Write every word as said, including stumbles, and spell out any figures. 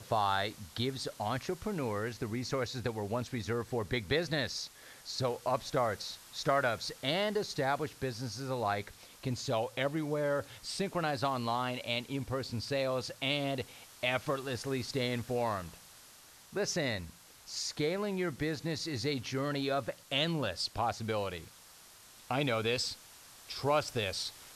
Shopify gives entrepreneurs the resources that were once reserved for big business. So upstarts, startups, and established businesses alike can sell everywhere, synchronize online and in-person sales, and effortlessly stay informed. Listen, scaling your business is a journey of endless possibility. I know this. Trust this.